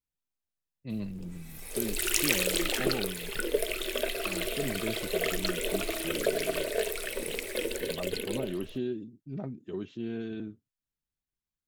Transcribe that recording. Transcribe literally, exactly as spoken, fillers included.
嗯，所以基本上在那种呃真人真事改编的，其实也蛮多。那有一些，那有一些